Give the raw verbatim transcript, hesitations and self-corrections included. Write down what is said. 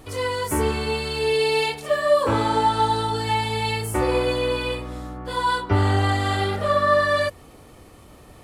To see, to always see the better.